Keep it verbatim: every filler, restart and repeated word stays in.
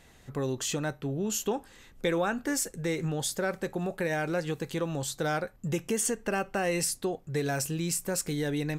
producción a tu gusto, pero antes de mostrarte cómo crearlas, yo te quiero mostrar de qué se trata esto de las listas que ya vienen